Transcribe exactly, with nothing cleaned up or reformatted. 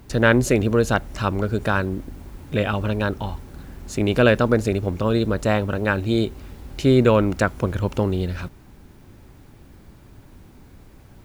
ฉะนั้นสิ่งที่บริษัททำก็คือการเลย์เอาท์พนักงานออกสิ่งนี้ก็เลยต้องเป็นสิ่งที่ผมต้องรีบมาแจ้งพนักงานที่ที่โดนจากผลกระทบตรงนี้นะครับ